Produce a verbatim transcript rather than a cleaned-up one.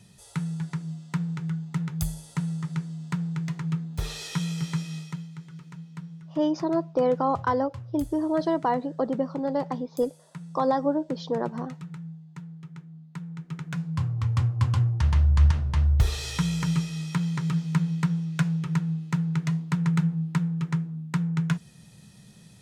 সেই চনত দেৰগাঁও আলোক শিল্পী সমাজৰ বাৰ্ষিক অধিৱেশনলৈ আহিছিল কলাগুৰু বিষ্ণুৰাভা।